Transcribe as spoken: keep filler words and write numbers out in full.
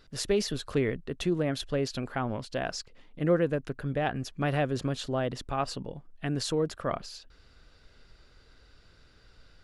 The space was cleared, the two lamps placed on Cromwell's desk, in order that the combatants might have as much light as possible, and the swords crossed.